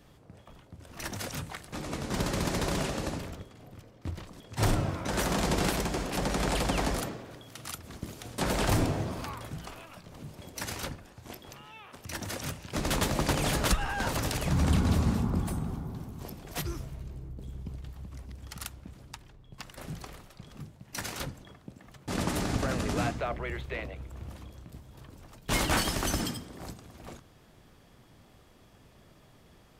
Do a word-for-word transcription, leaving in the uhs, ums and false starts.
Last operator standing.